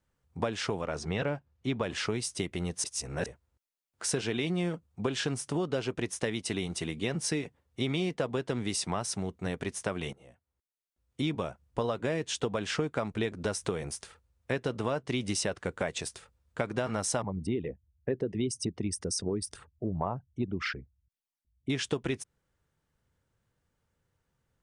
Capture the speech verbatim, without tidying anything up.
большого размера и большой степени ценности. К сожалению, большинство даже представителей интеллигенции имеет об этом весьма смутное представление. Ибо полагает, что большой комплект достоинств – это два-три десятка качеств, когда на самом деле это двести-триста свойств ума и души. И что представляет